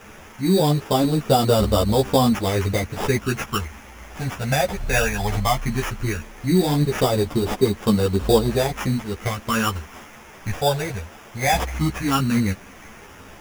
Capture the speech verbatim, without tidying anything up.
Yuan finally found out about Mofan's lies about the sacred spring. Since the magic barrier was about to disappear, Yuan decided to escape from there before his actions were caught by others. Before leaving, he asked Fu Tianming if